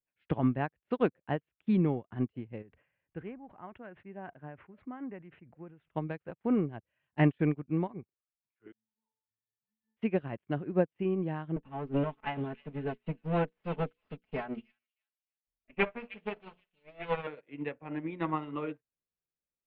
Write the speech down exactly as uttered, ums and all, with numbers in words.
Stromberg zurück als Kino-Antiheld. Drehbuchautor ist wieder Ralf Fußmann, der die Figur des Strombergs erfunden hat. Einen schönen guten Morgen. Sie gereizt, nach über zehn Jahren Pause noch einmal zu dieser Figur zurückzukehren. Ich habe festgestellt, dass wir in der Pandemie nochmal eine neue